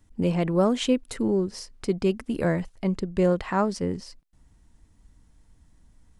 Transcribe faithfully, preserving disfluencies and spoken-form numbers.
They had well-shaped tools to dig the earth and to build houses.